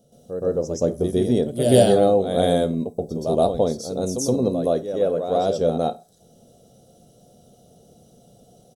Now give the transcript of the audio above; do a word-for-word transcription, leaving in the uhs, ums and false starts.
heard of as like the Vivian, yeah. you know, um, up until that point. And some of them, like, yeah, like Raja and that.